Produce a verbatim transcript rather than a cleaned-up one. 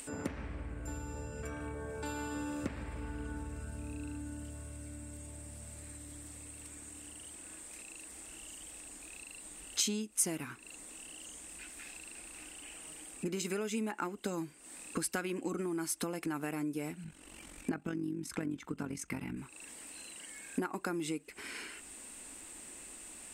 Čí dcera. Když vyložíme auto, postavím urnu na stolek na verandě, naplním skleničku taliskerem. Na okamžik